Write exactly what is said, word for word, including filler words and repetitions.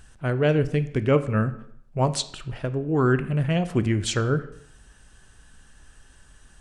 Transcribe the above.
I rather think the governor wants to have a word and a half with you, sir.